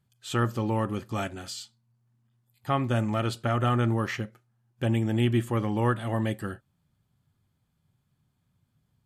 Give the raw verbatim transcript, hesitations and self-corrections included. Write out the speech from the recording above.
Serve the Lord with gladness. Come then, let us bow down and worship, bending the knee before the Lord our Maker.